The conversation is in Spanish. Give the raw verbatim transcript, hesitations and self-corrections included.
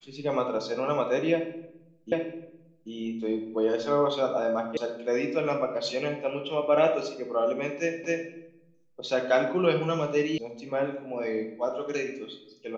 física me atrasé en una materia y estoy, voy a hacer algo, o sea, además que o sea, el crédito en las vacaciones está mucho más barato, así que probablemente, este, o sea, cálculo es una materia, no estoy mal, como de cuatro créditos, así que lo